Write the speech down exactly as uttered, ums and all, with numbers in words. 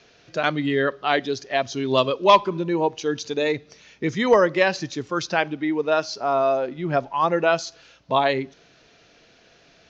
Time of year. I just absolutely love it. Welcome to New Hope Church today. If you are a guest, it's your first time to be with us. Uh, you have honored us by